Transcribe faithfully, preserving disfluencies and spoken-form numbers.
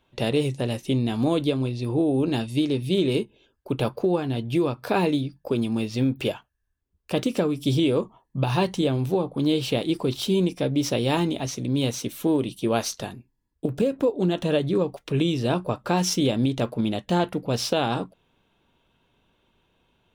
tarehe thelathini na moja mwezi huu, na vile vile kutakuwa na jua kali kwenye mwezi mpya. Katika wiki hiyo, bahati ya mvua kunyesha iko chini kabisa, yaani asilimia sifuri kiwastani. Upepo unatarajiwa kupuliza kwa kasi ya mita kumi na tatu kwa saa